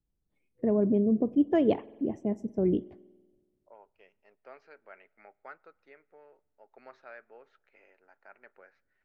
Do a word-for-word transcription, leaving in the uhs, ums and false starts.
Revolviendo un poquito y ya, ya se hace solito. Ok, entonces, bueno, ¿y como cuánto tiempo o cómo sabes vos que la carne pues